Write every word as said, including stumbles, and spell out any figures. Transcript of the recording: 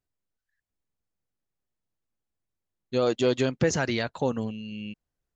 Yo, yo, yo empezaría con un,